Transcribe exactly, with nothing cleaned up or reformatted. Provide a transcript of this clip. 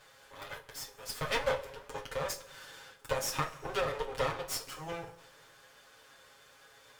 mal ein bisschen was verändert in dem Podcast. Das hat unter anderem damit zu tun,